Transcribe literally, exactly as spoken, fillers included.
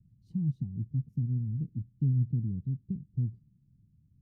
シャーシャー威嚇されるので一定の距離をとって遠く